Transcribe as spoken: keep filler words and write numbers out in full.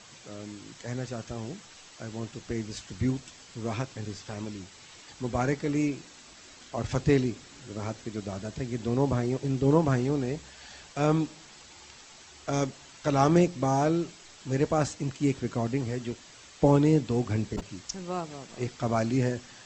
कहना चाहता हूँ. I want to pay this tribute to Rahat and his family. मुबारक अली और फ़तेह अली राहत के जो दादा थे, ये दोनों भाइयों इन दोनों भाइयों ने um, uh, कलाम इकबाल, मेरे पास इनकी एक रिकॉर्डिंग है जो पौने दो घंटे की, वाह वाह, एक कवाली है